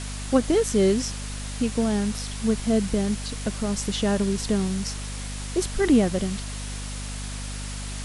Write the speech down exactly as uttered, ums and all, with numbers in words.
What this is, he glanced, with head bent across the shadowy stones, is pretty evident.